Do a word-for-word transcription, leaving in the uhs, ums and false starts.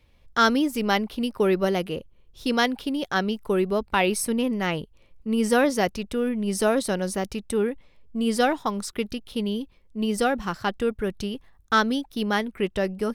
আমি যিমানখিনি কৰিব লাগে সিমানখিনি আমি কৰিব পাৰিছোনে নাই নিজৰ জাতিটোৰ নিজৰ জনজাতিটোৰ নিজৰ সংস্কৃতিখিনি নিজৰ ভাষাটোৰ প্ৰতি আমি কিমান কৃতজ্ঞ